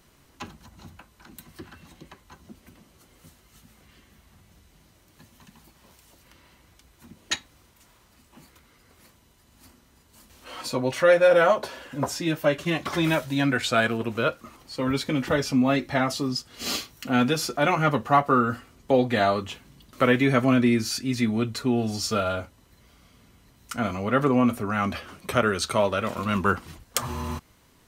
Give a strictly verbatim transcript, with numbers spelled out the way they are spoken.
So we'll try that out and see if I can't clean up the underside a little bit. So we're just going to try some light passes. Uh, this, I don't have a proper bowl gouge, but I do have one of these Easy Wood Tools, uh, I don't know, whatever the one with the round cutter is called, I don't remember.